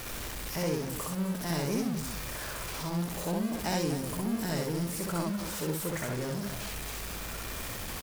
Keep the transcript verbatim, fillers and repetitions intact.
Eivind Eirin. Han kom, Eivind kom, Eirin fikk han for fortellerne.